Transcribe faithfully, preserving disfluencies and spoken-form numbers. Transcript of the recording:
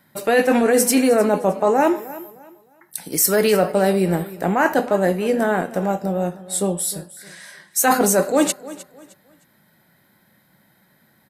Поэтому разделила напополам и сварила половина томата, половина томатного соуса. Сахар закончился.